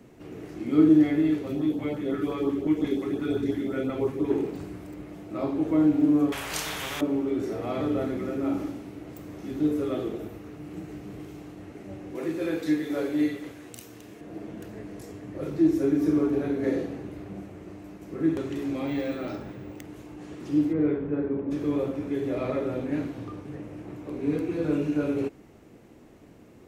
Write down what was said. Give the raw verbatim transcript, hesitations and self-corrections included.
ಯೋಜನೆಯಡಿ ಒಂದು ಪಾಯಿಂಟ್ ಎರಡು ಆರು ಕೋಟಿ ಪಡಿತರ ಚೀಟಿಗಳನ್ನು ಒಟ್ಟು ನಾಲ್ಕು ಪಾಯಿಂಟ್ ಮೂರು ಆಹಾರ ಧಾನ್ಯಗಳನ್ನು ವಿತರಿಸಲಾಗುತ್ತದೆ. ಪಡಿತರ ಚೀಟಿಗಾಗಿ ಅರ್ಜಿ ಸಲ್ಲಿಸಿರುವ ಜನರಿಗೆ ಪಡಿತರ ಮಾಹಿತಿಯನ್ನು ಜಿಪಿಆರ್ ಅಧಿಕಾರಿ ಉಚಿತವಾದ ಹತ್ತು ಕೆಜಿ ಆಹಾರ ಧಾನ್ಯ ಎಪಿಆರ್ ಅಧಿಕಾರಿ